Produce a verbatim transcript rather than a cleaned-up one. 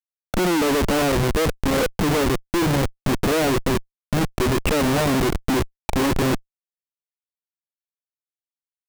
in dove trovare il testo di film reali che c'è il mondo